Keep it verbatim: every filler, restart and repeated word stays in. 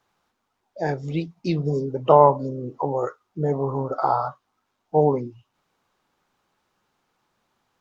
Every evening the dogs in our neighborhood are howling.